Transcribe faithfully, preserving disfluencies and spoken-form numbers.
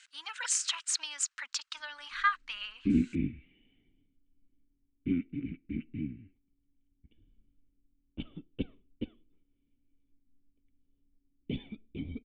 You never strikes me as particularly happy. Mm-mm. Mm-mm, mm-mm.